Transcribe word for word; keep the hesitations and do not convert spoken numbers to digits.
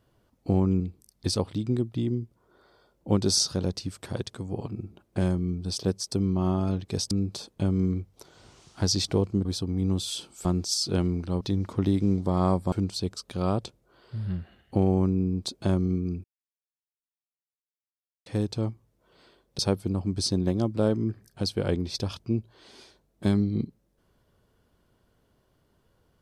und ist auch liegen geblieben und ist relativ kalt geworden. Ähm, das letzte Mal gestern, ähm, als ich dort mit so minus fand, ähm, glaube den Kollegen war, war fünf, sechs Grad mhm. und ähm, kälter, deshalb wir noch ein bisschen länger bleiben, als wir eigentlich dachten. Ähm,